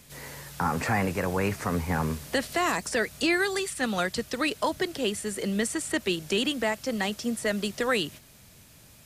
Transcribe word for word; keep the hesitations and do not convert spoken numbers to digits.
um, trying to get away from him. The facts are eerily similar to three open cases in Mississippi dating back to nineteen seventy-three.